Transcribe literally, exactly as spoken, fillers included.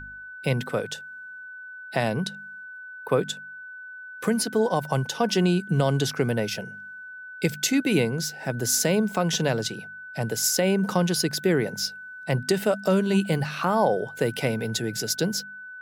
end quote. And, quote, principle of ontogeny non-discrimination. If two beings have the same functionality and the same conscious experience and differ only in how they came into existence,